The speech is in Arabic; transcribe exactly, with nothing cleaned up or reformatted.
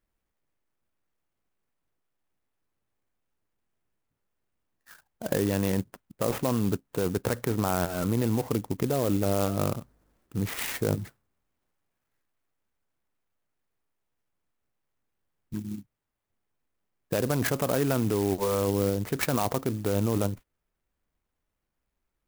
يعني انت أنت اصلا بت بتركز مع مين المخرج وكده، ولا مش مش- تقريبا شاتر ايلاند وانسبشن اعتقد نولان.